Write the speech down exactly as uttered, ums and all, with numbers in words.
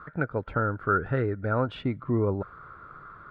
technical term for, hey, balance sheet grew a lot.